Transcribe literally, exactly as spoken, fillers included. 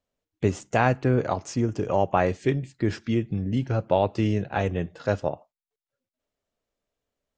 Bis dato erzielte er bei fünf gespielten Ligapartien einen Treffer.